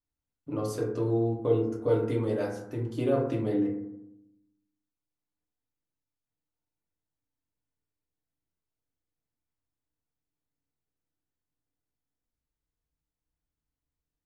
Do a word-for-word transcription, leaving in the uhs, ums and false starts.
No sé tú cuál, cuál team eras, ¿Team Kira o Team L?